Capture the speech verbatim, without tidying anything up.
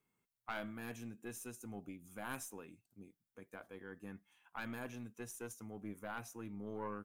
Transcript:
I imagine that this system will be vastly, let me make that bigger again. I imagine that this system will be vastly more